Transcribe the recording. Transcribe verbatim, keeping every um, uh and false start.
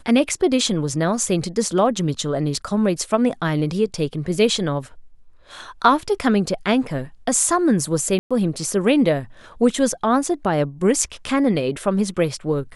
An expedition was now sent to dislodge Mitchell and his comrades from the island he had taken possession of. After coming to anchor, a summons was sent for him to surrender, which was answered by a brisk cannonade from his breastwork.